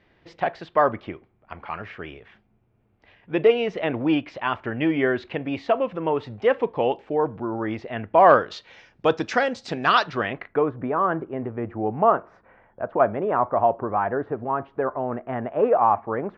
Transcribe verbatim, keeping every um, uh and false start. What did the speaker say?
It's Texas Barbecue. I'm Connor Shreve. The days and weeks after New Year's can be some of the most difficult for breweries and bars, but the trend to not drink goes beyond individual months. That's why many alcohol providers have launched their own N A offerings